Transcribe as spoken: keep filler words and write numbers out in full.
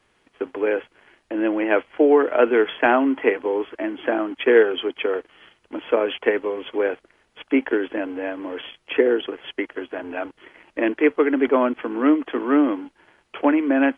It's a bliss. And then we have four other sound tables and sound chairs, which are massage tables with speakers in them or chairs with speakers in them. And people are going to be going from room to room, twenty minutes